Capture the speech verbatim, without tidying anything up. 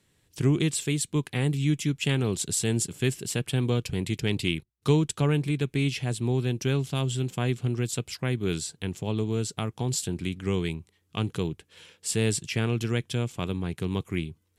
through its Facebook and YouTube channels since fifth September twenty twenty. Quote, currently the page has more than twelve thousand five hundred subscribers and followers are constantly growing, unquote, says channel director Father Michael McCree.